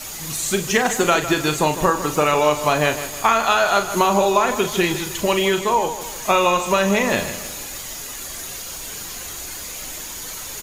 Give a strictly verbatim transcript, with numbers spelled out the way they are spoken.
suggest that I did this on purpose, that I lost my hand. I, I, I, my whole life has changed. At twenty years old, I lost my hand.